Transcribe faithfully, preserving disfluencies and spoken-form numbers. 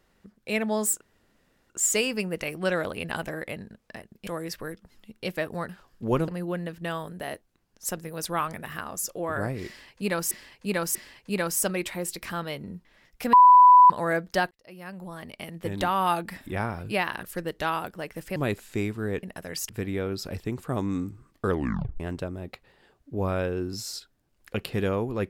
animals saving the day, literally, in other in uh, stories where if it weren't, what am- we wouldn't have known that something was wrong in the house, or right. you know, you know, you know, somebody tries to come and commit or abduct a young one, and the and, dog, yeah, yeah, for the dog, like the family. My favorite in other st- videos, I think from early pandemic, was a kiddo like